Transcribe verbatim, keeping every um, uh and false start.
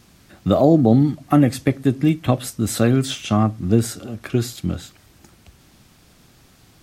The album unexpectedly tops the sales chart this Christmas.